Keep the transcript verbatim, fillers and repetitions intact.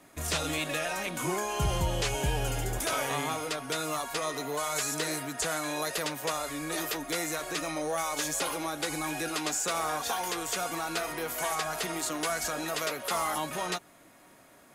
Telling me that I grew. I'm hopping that Bentley when I pull out the garage. These niggas be turning like camouflage. These niggas fugazi, I think I'm a rob. She sucking my dick and I'm getting a massage. I was trapping, I never did fraud. I keep me some racks, I never had a car. I'm pulling up